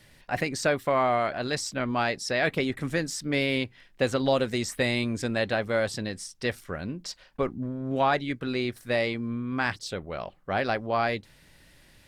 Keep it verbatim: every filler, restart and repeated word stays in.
I think so far a listener might say, okay, you convinced me there's a lot of these things and they're diverse and it's different, but why do you believe they matter, Will, right? Like why?